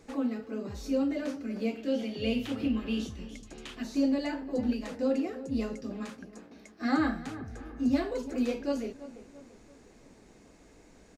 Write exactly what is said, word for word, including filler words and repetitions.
con la aprobación de los proyectos de ley fujimoristas, haciéndola obligatoria y automática. Ah, y ambos proyectos de